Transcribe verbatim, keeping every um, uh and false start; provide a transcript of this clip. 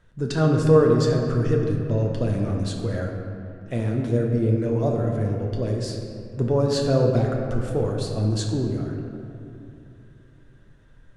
The town authorities had prohibited ball playing on the square, and there being no other available place, the boys fell back perforce on the schoolyard.